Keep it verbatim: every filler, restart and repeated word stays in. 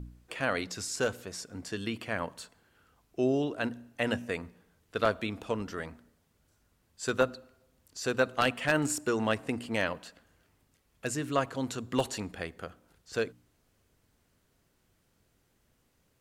carry to surface and to leak out all and anything that I've been pondering, so that so that I can spill my thinking out, as if like onto blotting paper. So